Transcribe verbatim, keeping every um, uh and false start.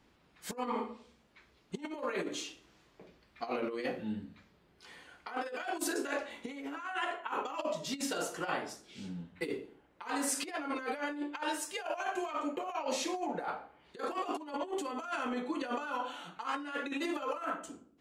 from hemorrhage. Hallelujah. Mm. And the Bible says that he heard about Jesus Christ. Mm. Eh, alisikia namna gani? Alisikia watu wa kutoa ushuhuda ya kwamba kuna mtu ambaye amekuja ambaye ana deliver watu.